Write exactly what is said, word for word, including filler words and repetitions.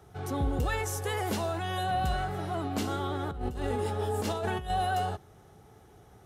Don't waste it for love, for love.